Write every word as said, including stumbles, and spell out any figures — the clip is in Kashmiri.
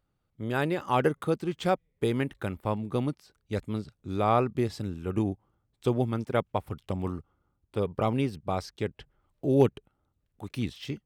میانہِ آرڈرُٕ خٲطرٕ چھا پیمیٚنٹ کنفٔرم گٔمٕژ یتھ مَنٛز لال بیسَن لٔڈّوٗ، ژٔووُہ منٛترٛا پَفڈ توٚمُل تہٕ برٛاونیٖز باسکٮ۪ٹ اوٹ کُکیٖز چِھ؟